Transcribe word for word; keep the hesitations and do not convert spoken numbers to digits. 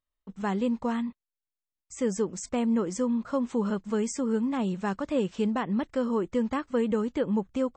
và liên quan. Sử dụng spam nội dung không phù hợp với xu hướng này và có thể khiến bạn mất cơ hội tương tác với đối tượng mục tiêu.